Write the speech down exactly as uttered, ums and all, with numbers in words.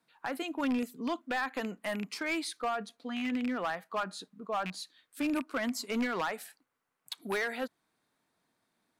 I think when you look back and, and trace God's plan in your life, God's God's fingerprints in your life, where has